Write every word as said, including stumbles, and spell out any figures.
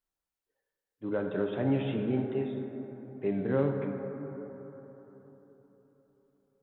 Durante los años siguientes, Pembroke